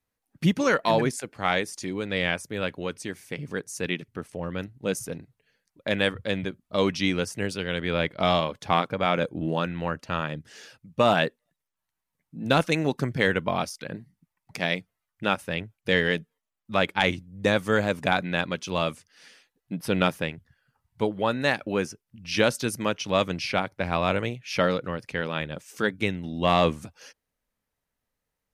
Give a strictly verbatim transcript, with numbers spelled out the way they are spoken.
People are always then, surprised too when they ask me like, "What's your favorite city to perform in?" Listen, and and the O G listeners are going to be like, "Oh, talk about it one more time," but nothing will compare to Boston. Okay, nothing. They're like, I never have gotten that much love, so nothing. But one that was just as much love and shocked the hell out of me, Charlotte, North Carolina. Friggin' love